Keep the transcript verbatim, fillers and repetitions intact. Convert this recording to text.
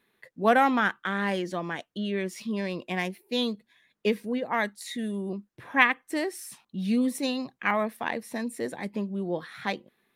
What are my eyes or my ears hearing? And I think if we are to practice using our five senses, I think we will heighten